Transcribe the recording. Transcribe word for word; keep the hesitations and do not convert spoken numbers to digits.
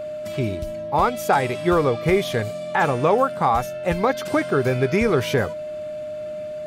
Key, on-site at your location at a lower cost and much quicker than the dealership.